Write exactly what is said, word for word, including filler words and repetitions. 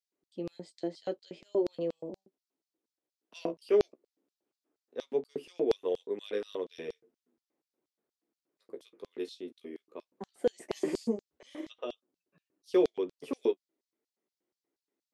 来ましたし、あと兵庫にも。あ、兵庫、いや、僕、兵庫の生まれなので、なんかちょっと嬉しいというか。あ、そうですか。兵庫、兵庫